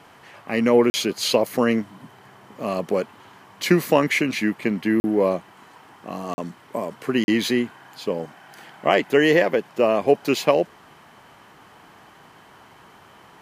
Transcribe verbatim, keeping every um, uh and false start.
I notice it's suffering, uh, but two functions you can do uh, um, uh, pretty easy. So, all right, there you have it. Uh, hope this helped.